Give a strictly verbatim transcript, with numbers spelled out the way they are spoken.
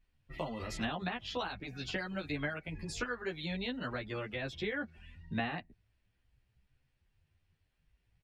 Phone with us now, Matt Schlapp. He's the chairman of the American Conservative Union, a regular guest here. Matt,